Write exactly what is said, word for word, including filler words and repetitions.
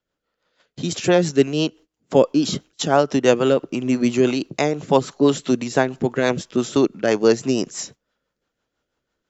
He stressed the need for each child to develop individually and for schools to design programs to suit diverse needs.